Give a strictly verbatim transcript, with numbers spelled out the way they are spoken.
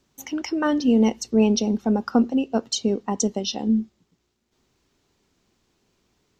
This can command units ranging from a company up to a division.